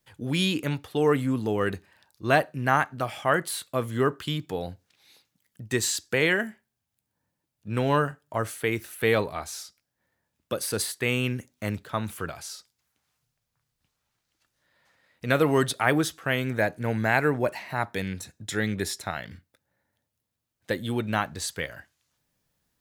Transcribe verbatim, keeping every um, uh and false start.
We implore you, Lord, let not the hearts of your people despair, nor our faith fail us, but sustain and comfort us. In other words, I was praying that no matter what happened during this time, that you would not despair.